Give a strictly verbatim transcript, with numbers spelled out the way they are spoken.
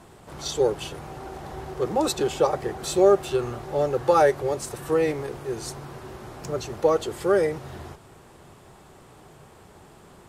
absorption. But most of your shock absorption on the bike, once the frame is, once you've bought your frame,